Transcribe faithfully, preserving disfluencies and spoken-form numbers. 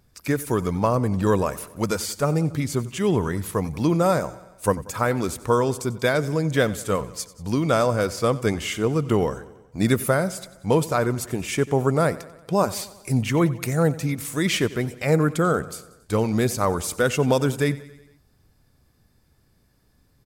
Gift for the mom in your life with a stunning piece of jewelry from Blue Nile. From timeless pearls to dazzling gemstones, Blue Nile has something she'll adore. Need it fast? Most items can ship overnight. Plus, enjoy guaranteed free shipping and returns. Don't miss our special Mother's Day